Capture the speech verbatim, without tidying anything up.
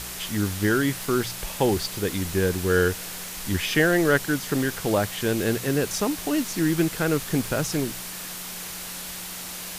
your very first post that you did where you're sharing records from your collection, and, and at some points you're even kind of confessing